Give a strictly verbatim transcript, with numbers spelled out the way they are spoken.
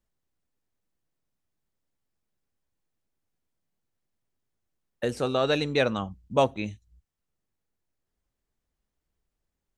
El soldado del invierno, Bucky.